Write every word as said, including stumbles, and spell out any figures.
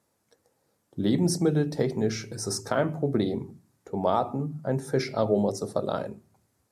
Lebensmitteltechnisch ist es kein Problem, Tomaten ein Fischaroma zu verleihen.